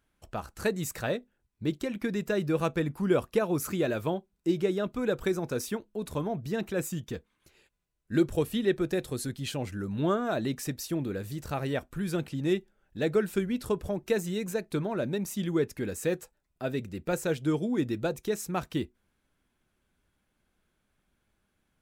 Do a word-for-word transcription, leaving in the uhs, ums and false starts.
Part très discret, mais quelques détails de rappel couleur carrosserie à l'avant égayent un peu la présentation autrement bien classique. Le profil est peut-être ce qui change le moins, à l'exception de la vitre arrière plus inclinée. La Golf huit reprend quasi exactement la même silhouette que la sept, avec des passages de roues et des bas de caisse marqués.